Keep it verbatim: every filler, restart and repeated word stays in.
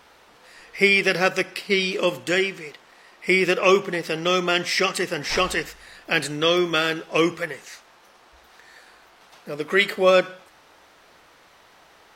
He that hath the key of David, he that openeth, and no man shutteth, and shutteth, and no man openeth. Now the Greek word